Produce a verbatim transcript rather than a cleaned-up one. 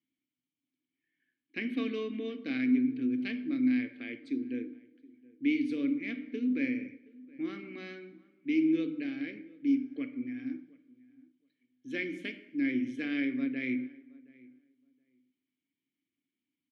Thánh Phaolô mô tả những thử thách mà Ngài phải chịu đựng: bị dồn ép tứ bề, hoang mang, bị ngược đãi, bị quật ngã. Danh sách này dài và đầy.